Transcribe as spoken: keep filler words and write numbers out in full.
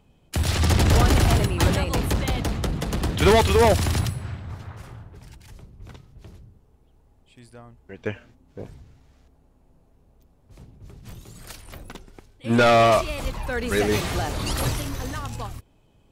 One enemy remaining. To the wall, to the wall. She's down. Right there. Yeah. No. thirty really? Seconds left.